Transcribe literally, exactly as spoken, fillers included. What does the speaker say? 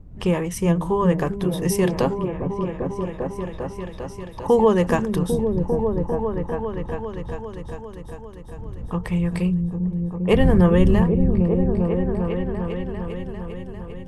que hacían jugo de cactus, ¿es cierto? Jugo de cactus. Ok, ok. Era una novela.